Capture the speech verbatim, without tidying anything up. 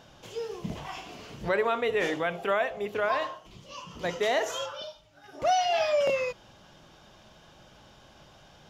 What do you want me to do? You want to throw it? Me throw it? Like this? Whee!